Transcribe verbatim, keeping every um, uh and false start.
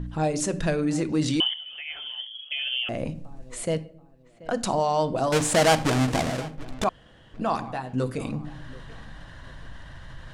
I suppose it was you, said a tall, well-set-up young fellow. Not bad looking.